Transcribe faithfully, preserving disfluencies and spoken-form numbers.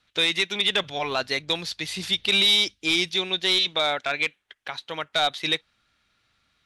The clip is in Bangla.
তো এই যে তুমি যেটা বললা যে একদম স্পেসিফিক্যালি এজ অনুযায়ী বা টার্গেট কাস্টমারটা সিলেক্ট